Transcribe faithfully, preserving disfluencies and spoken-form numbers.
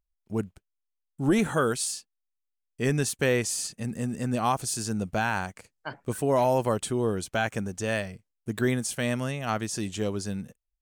would rehearse in the space, in, in, in the offices in the back, before all of our tours back in the day. The Greenitz family, obviously Joe was in